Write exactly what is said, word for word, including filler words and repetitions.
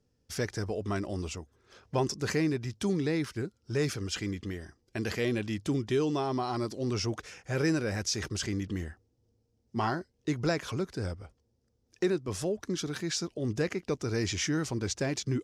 effect hebben op mijn onderzoek. Want degenen die toen leefden, leven misschien niet meer. En degenen die toen deelnamen aan het onderzoek, herinneren het zich misschien niet meer. Maar ik blijk geluk te hebben. In het bevolkingsregister ontdek ik dat de rechercheur van destijds nu